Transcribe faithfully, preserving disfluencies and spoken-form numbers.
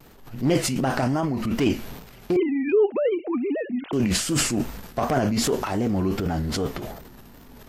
neti bakanga mutu te lisusu papa na biso ale moloto na nzoto